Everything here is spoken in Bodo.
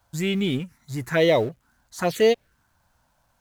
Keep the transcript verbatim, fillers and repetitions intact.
जिनि जिथाइयाव सासे